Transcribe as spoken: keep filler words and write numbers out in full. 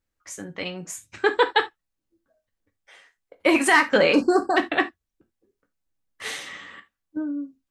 and things. Exactly.